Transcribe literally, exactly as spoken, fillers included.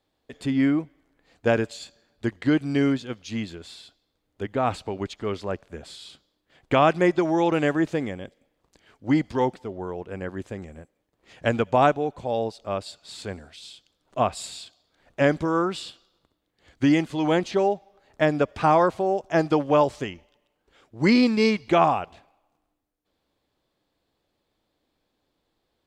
to you that it's the good news of Jesus, the gospel, which goes like this. God made the world and everything in it. We broke the world and everything in it. And the Bible calls us sinners. Us. Emperors, the influential and the powerful and the wealthy. We need God.